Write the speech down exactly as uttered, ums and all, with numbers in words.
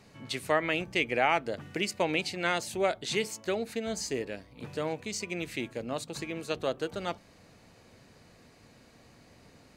de forma integrada, principalmente na sua gestão financeira. Então, o que significa? Nós conseguimos atuar tanto na